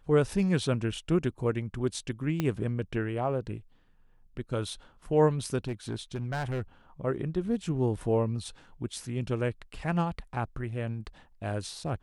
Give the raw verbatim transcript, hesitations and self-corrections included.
For a thing is understood according to its degree of immateriality, because forms that exist in matter are individual forms which the intellect cannot apprehend as such.